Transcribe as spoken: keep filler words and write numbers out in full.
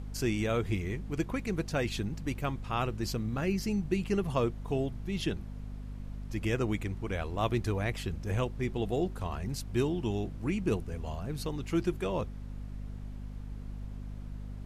C E O here with a quick invitation to become part of this amazing beacon of hope called Vision. Together we can put our love into action to help people of all kinds build or rebuild their lives on the truth of God.